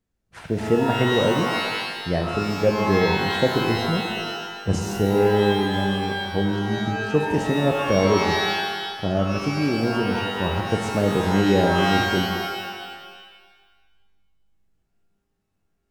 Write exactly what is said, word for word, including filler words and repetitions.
في فيلم حلو قوي، يعني فيلم بجد مش فاكر اسمه، بس آه، يعني هم شفت السينما بتعرضه، فما تيجي ننزل نشوفه حتى تسمعي الأغنية من الفيلم.